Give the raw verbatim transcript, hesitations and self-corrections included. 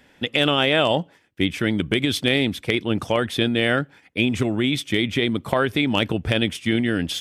N I L featuring the biggest names. Caitlin Clark's in there, Angel Reese, J J McCarthy, Michael Penix Junior, and